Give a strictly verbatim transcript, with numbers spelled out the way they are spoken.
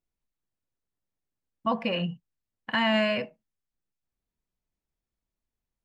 Ok. Eh,